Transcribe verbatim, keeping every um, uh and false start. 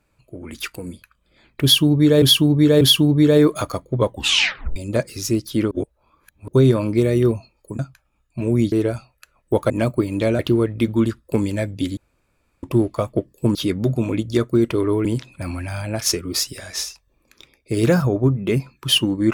ku buli kikumi. Tusuubirayo suubirayo suubirayo akakuba ku enda ez'ekiro kweyongerayo kuna mu wiira wakati nnaku endala ati wa diguli kkumi na bbiri kutuuka ku kkumi kyebbugumu lijja kwetooloola na munaana Celsius. Era obudde busuubirwa